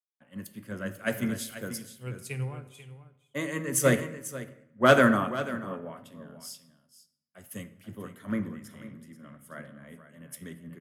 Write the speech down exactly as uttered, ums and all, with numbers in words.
And it's because I, I think it's because it's to watch. And, and it's like and it's like whether or not whether or not we're watching us. I think people are coming to these games even on a Friday night, and it's making